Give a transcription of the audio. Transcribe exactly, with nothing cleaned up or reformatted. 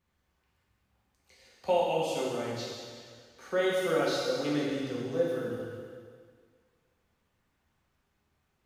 Paul also writes, "Pray for us that we may be delivered